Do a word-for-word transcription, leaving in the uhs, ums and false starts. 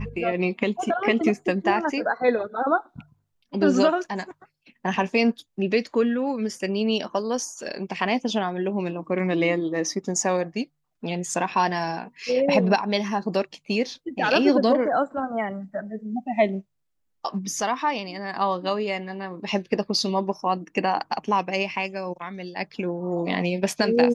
بالظبط. يعني كلتي وكمان كلتي تمسكي فيها واستمتعتي. هتبقى حلوة، فاهمة؟ بالظبط. بالظبط. انا انا حرفيا البيت كله مستنيني اخلص امتحانات عشان اعمل لهم المكرونه اللي هي السويت اند ساور دي. يعني الصراحه انا بحب ايه، بعملها خضار كتير، يعني تعرفي اي تطبخي خضار. اصلا؟ يعني بتطبخي حلو. بصراحه يعني انا اه غاويه ان انا بحب كده اخش المطبخ واقعد كده اطلع باي حاجه واعمل اكل، ويعني بستمتع. ايه